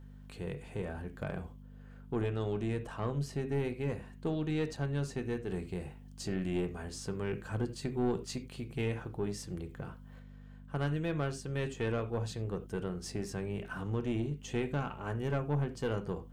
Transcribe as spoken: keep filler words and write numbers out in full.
어떻게 해야 할까요? 우리는 우리의 다음 세대에게 또 우리의 자녀 세대들에게 진리의 말씀을 가르치고 지키게 하고 있습니까? 하나님의 말씀에 죄라고 하신 것들은 세상이 아무리 죄가 아니라고 할지라도